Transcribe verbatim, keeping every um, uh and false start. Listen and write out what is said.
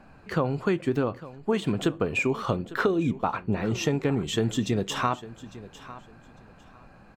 可能会觉得为什么这本书很刻意把男生跟女生之间的差